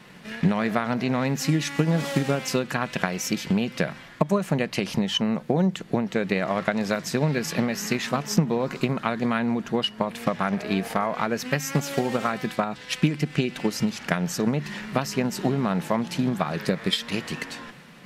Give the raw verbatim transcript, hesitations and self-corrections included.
Neu waren die neuen Zielsprünge über ca. dreißig Meter. Obwohl von der technischen und unter der Organisation des M S C Schwarzenburg im Allgemeinen Motorsportverband e V alles bestens vorbereitet war, spielte Petrus nicht ganz so mit, was Jens Ullmann vom Team Walter bestätigt.